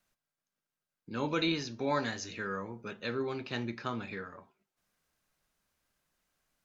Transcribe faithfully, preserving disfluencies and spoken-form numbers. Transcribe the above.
Nobody is born as a hero, but everyone can become a hero.